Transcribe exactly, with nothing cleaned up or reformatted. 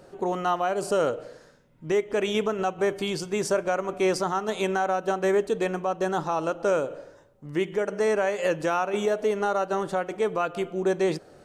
Corona virus ਦੇ करीब नब्बे फीसदी सरगर्म केस हैं। इन्हां राज्यों के विच दिन ब दिन हालत विगड़ते रहे जा रही है, तो इन्हां राज्यों को छड्ड के बाकी पूरे देश